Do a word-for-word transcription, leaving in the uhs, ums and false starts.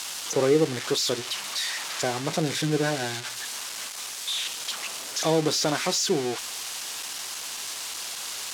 قريبة من القصة دي. فعامة الفيلم ده اه بس انا حاسه